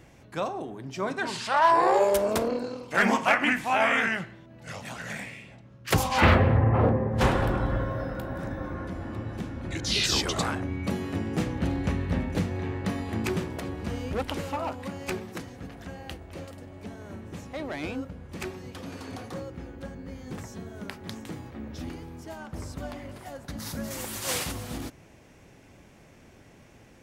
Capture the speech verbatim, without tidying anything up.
Go, enjoy their show. They won't let me play. They'll play. It's, it's showtime. What the fuck? Hey, Rain.